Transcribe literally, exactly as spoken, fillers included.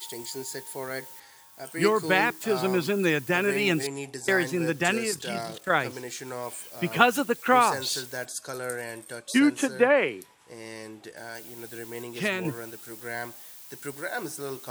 distinction set for it. Uh, Your cool. baptism um, is in the identity and there is in the identity just, of Jesus Christ. Uh, of, uh, because of the cross, that's color and touch you sensor. today and uh, you know the remaining is more on the program. The program is a little